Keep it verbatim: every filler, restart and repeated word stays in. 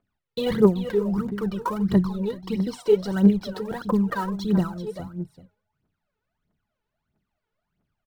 Irrompe un gruppo di contadini che festeggia la mietitura con canti e danze.